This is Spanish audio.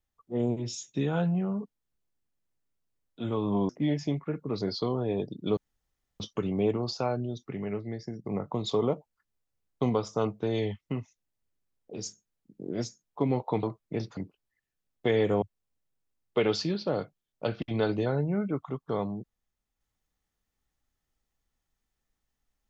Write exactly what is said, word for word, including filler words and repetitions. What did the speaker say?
Este año lo que siempre el proceso de los primeros años, primeros meses de una consola son bastante, mm, es, es como, como el tiempo. Pero, pero sí, o sea, al final de año yo creo que vamos